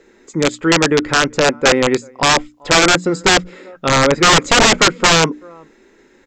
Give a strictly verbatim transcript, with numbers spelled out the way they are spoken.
you know, stream or do content, uh, you know, just off tournaments and stuff. Uh, it's going to be a team effort from